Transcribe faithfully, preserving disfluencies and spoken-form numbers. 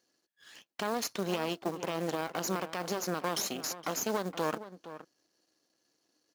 Cal estudiar i comprendre els mercats i els negocis, el seu entorn.